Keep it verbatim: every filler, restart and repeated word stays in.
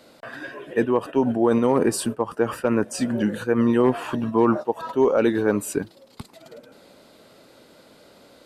Eduardo Bueno est supporter fanatique du Grêmio Futebol Porto Alegrense.